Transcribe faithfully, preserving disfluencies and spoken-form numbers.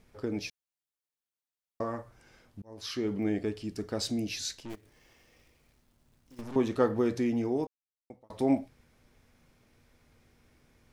волшебные какие-то космические. И вроде как бы это и не от, но потом